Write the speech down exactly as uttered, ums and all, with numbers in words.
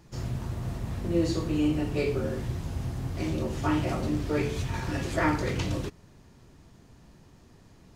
News will be in the paper, and you'll find out when break, uh, the groundbreaking will be.